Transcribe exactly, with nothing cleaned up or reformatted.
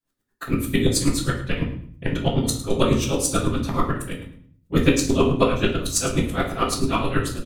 configure some scripting, and almost palatial cinematography. With its low budget of seventy-five thousand dollars, the